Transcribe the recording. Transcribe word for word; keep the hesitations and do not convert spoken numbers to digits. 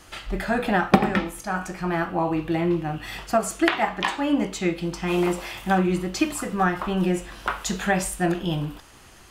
the coconut oil will start to come out while we blend them. So I'll split that between the two containers and I'll use the tips of my fingers to press them in.